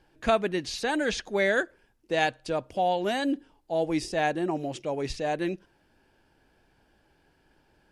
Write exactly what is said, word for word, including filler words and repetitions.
coveted center square that uh, Paul Lynde always sat in, almost always sat in.